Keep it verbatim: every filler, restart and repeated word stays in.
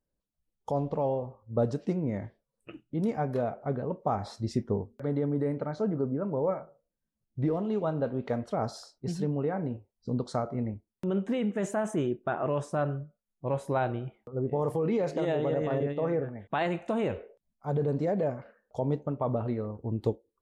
kontrol budgetingnya ini agak agak lepas di situ. Media-media internasional juga bilang bahwa the only one that we can trust is Sri Mulyani untuk saat ini. Menteri Investasi Pak Rosan Roslani lebih powerful dia sekarang yeah, daripada yeah, Pak yeah, Erick yeah, Thohir yeah. nih. Pak Erick Thohir ada dan tiada komitmen Pak Bahlil untuk